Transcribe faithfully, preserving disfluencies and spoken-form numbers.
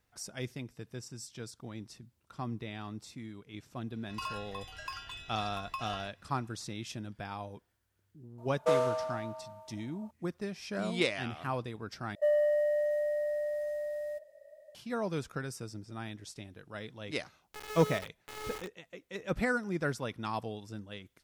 I think that this is just going to come down to a fundamental uh, uh, conversation about what they were trying to do with this show yeah. and how they were trying to hear all those criticisms, and I understand it, right? Like, yeah. okay, apparently there's like novels and like